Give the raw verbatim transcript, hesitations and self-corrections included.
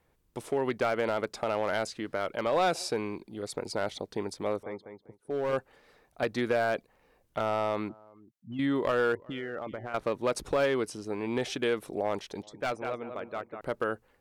Before we dive in, I have a ton I want to ask you about M L S and U S men's national team and some other things. Before I do that, um, you are here on behalf of Let's Play, which is an initiative launched in two thousand eleven by Doctor Pepper